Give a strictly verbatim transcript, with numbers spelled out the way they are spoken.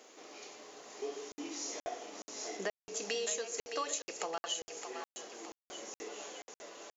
Да тебе еще цветочки положи.